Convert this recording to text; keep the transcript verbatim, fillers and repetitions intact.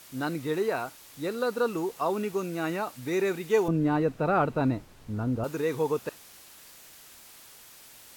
ನನ್ ಗೆಳೆಯ ಎಲ್ಲದ್ರಲ್ಲೂ ಅವನಿಗೊಂದ್ ನ್ಯಾಯ ಬೇರೆಯವ್ರಿಗೆ ಒಂದ್ ನ್ಯಾಯದ್ ತರ ಆಡ್ತಾನೆ. ನಂಗದ್ ರೇಗ್ ಹೋಗುತ್ತೆ.